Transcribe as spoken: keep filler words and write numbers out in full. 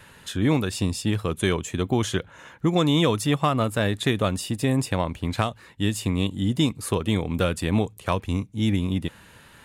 实用的信息和最有趣的故事。如果您有计划呢，在这段期间前往平昌，也请您一定锁定我们的节目调频一零一点。